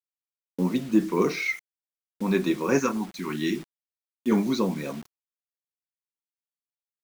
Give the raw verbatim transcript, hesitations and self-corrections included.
On vide des poches, on est des vrais aventuriers et on vous emmerde.